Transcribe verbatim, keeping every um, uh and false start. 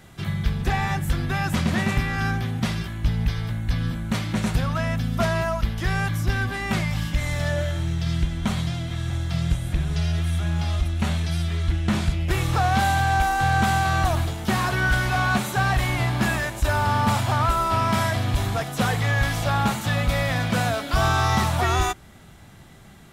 Dance and disappear. Still it felt good to be here. Still it felt good to be here. People gathered outside in the dark, like tigers hunting in the